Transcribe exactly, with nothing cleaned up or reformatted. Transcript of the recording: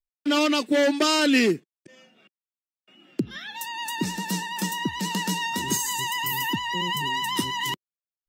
naona kwa umbali.